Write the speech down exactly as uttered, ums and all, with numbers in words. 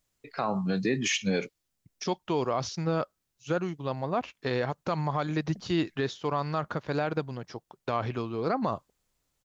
kalmıyor diye düşünüyorum. Çok doğru. Aslında güzel uygulamalar. E, hatta mahalledeki restoranlar, kafeler de buna çok dahil oluyorlar ama